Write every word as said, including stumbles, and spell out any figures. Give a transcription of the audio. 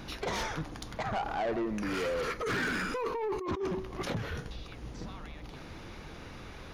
I didn't do that.